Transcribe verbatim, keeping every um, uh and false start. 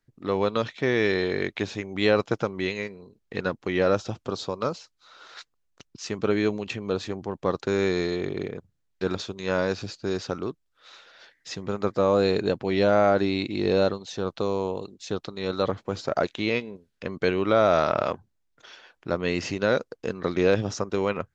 Lo bueno es que, que se invierte también en, en apoyar a estas personas. Siempre ha habido mucha inversión por parte de, de las unidades este, de salud. Siempre han tratado de, de apoyar y, y de dar un cierto, un cierto nivel de respuesta. Aquí en, en Perú la, la medicina en realidad es bastante buena.